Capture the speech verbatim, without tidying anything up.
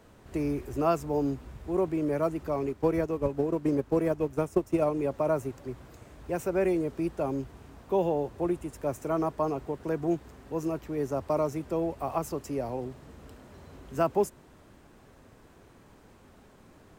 S názvom Urobíme radikálny poriadok alebo urobíme poriadok za sociálmi a parazitmi. Ja sa verejne pýtam, koho politická strana pána Kotlebu označuje za parazitov a asociálov. Za post-